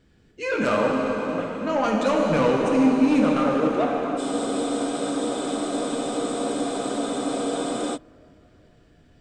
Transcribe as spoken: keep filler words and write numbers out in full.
You know. Like, no, I don't know. What do you mean I'm not a real black?